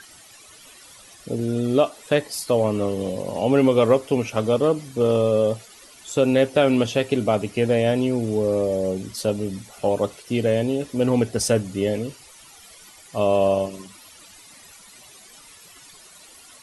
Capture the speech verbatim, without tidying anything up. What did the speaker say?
لا فاكس طبعا، عمري ما جربته ومش هجرب. آه، خصوصا ان هي بتعمل مشاكل بعد كده يعني، وبتسبب حوارات كتيرة يعني، منهم التسدي يعني. آه